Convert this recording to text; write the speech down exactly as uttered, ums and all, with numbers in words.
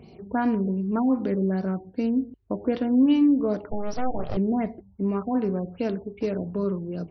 Stanley ma obedo larop piny oketo nying got i net i mwaka alip acel ki pyera boro wiye aboro.